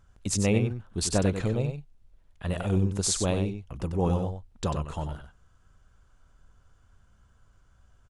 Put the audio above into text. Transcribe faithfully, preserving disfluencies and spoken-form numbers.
Its name was Stadacone, and it owned the sway of the royal Donnacona.